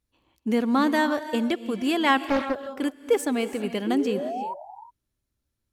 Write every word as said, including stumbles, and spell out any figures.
നിർമ്മാതാവ് എന്റെ പുതിയ ലാപ്ടോപ്പ് കൃത്യസമയത്ത് വിതരണം ചെയ്തു.